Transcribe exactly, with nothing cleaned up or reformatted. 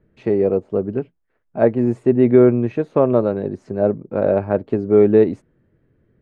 şey yaratılabilir. Herkes istediği görünüşe sonradan erisin. Her, e, herkes böyle